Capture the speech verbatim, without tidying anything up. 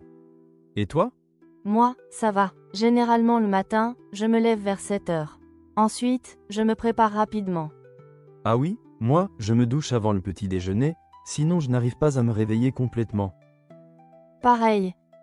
Et toi? Moi, ça va. Généralement le matin, je me lève vers sept heures. Ensuite, je me prépare rapidement. Ah oui? Moi, je me douche avant le petit déjeuner, sinon je n'arrive pas à me réveiller complètement. Pareil.